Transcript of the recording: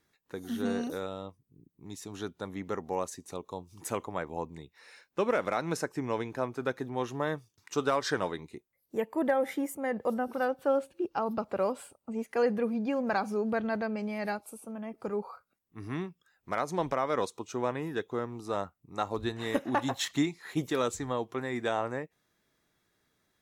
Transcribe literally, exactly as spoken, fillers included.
Takže mm-hmm. uh, myslím, že ten výber bol asi celkom, celkom aj vhodný. Dobre, vráťme sa k tým novinkám, teda keď môžeme. Čo ďalšie novinky? Jako další jsme od nakladatelství Albatros získali druhý díl Mrazu Bernarda Miniera, co se jmenuje Kruh. Mm-hmm. Mraz mám práve rozpočúvaný, ďakujem za nahodenie udičky, chytila si ma úplne ideálne.